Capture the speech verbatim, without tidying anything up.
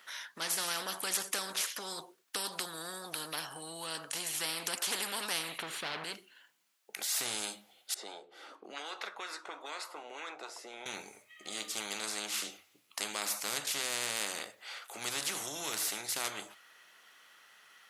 Mas não é uma coisa tão, tipo, todo mundo na rua vivendo aquele momento, sabe? Sim, sim. Uma outra coisa que eu gosto muito, assim, e aqui em Minas a gente tem bastante, é comida de rua, assim, sabe?